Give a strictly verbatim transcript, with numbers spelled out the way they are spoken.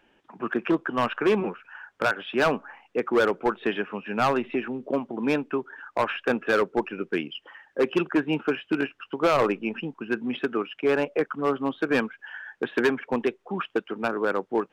Porque aquilo que nós queremos para a região é que o aeroporto seja funcional e seja um complemento aos restantes aeroportos do país. Aquilo que as infraestruturas de Portugal e, enfim, que os administradores querem é que nós não sabemos. Sabemos quanto é que custa tornar o aeroporto